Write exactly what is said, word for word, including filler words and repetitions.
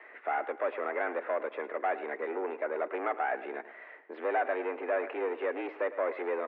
Fatto, e poi c'è una grande foto a centropagina, che è l'unica della prima pagina, svelata l'identità del killer jihadista, e poi si vedono